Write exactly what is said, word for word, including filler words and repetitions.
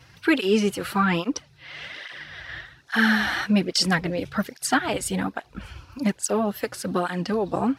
pretty easy to find. Uh, maybe it's just not going to be a perfect size, you know, but it's all fixable and doable.